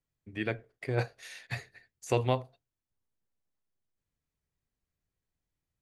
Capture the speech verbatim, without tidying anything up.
دي لك صدمة.